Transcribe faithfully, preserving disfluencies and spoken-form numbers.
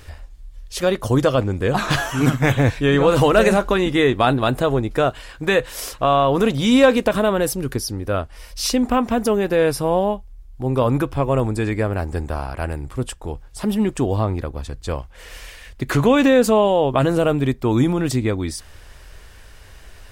시간이 거의 다 갔는데요. 예, 워낙에 네. 사건이 이게 많, 많다 보니까. 근데, 아, 오늘은 이 이야기 딱 하나만 했으면 좋겠습니다. 심판 판정에 대해서 뭔가 언급하거나 문제 제기하면 안 된다라는 프로축구 삼십육 조 오 항이라고 하셨죠. 근데 그거에 대해서 많은 사람들이 또 의문을 제기하고 있습니다.